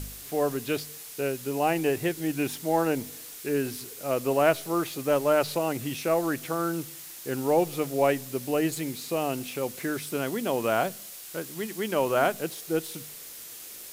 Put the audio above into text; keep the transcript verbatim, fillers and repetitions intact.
before, but just the, the line that hit me this morning is uh, the last verse of that last song. He shall return in robes of white, the blazing sun shall pierce the night. We know that. We we know that. That's that's